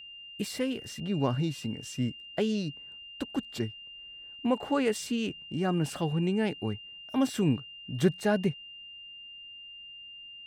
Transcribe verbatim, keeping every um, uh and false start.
ꯏꯁꯩ ꯑꯁꯤꯒꯤ ꯋꯥꯍꯩꯁꯤꯡ ꯑꯁꯤ ꯑꯩ ꯇꯨꯀꯠꯆꯩ꯫ ꯃꯈꯣꯏ ꯑꯁꯤ ꯌꯥꯝꯅ ꯁꯥꯎꯍꯟꯅꯤꯡꯉꯥꯏ ꯑꯣꯏ ꯑꯃꯁꯨꯡ ꯖꯨꯠ ꯆꯥꯗꯦ꯫